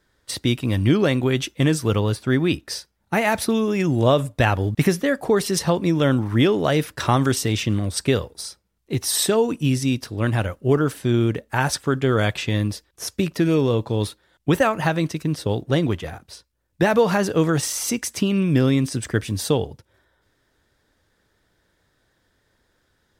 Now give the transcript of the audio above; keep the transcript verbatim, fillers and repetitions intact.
speaking a new language in as little as three weeks. I absolutely love Babbel because their courses help me learn real-life conversational skills. It's so easy to learn how to order food, ask for directions, speak to the locals without having to consult language apps. Babbel has over sixteen million subscriptions sold.